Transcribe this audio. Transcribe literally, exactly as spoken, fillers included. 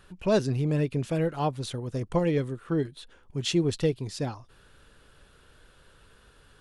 Pleasant, he met a Confederate officer with a party of recruits, which he was taking south.